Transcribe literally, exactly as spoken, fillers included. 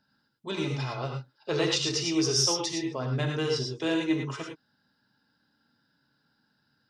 William Power alleged that he was assaulted by members of Birmingham criminal